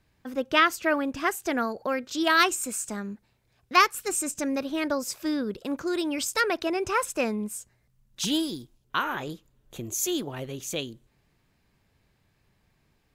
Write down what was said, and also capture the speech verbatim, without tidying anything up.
of the gastrointestinal or G I system. That's the system that handles food, including your stomach and intestines. Gee, I can see why they say